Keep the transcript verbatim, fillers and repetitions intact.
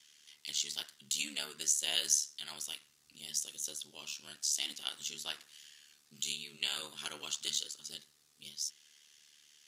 And she was like, do you know what this says? And I was like, yes, like it says wash, rinse, sanitize. And she was like, do you know how to wash dishes? I said, yes.